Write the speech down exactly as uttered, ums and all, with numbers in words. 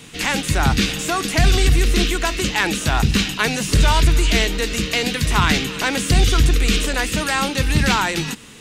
Cancer. So tell me if you think you got the answer. I'm the start of the end and the end of time. I'm essential to beats and I surround every rhyme.